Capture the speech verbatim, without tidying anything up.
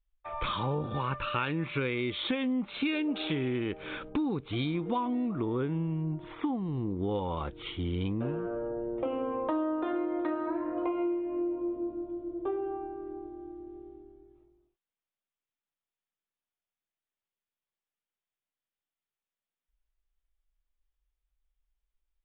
桃花潭水深千尺，不及汪伦送我情。